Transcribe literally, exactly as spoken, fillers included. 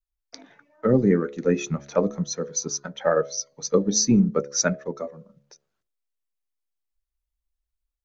Earlier regulation of telecom services and tariffs was overseen by the central government.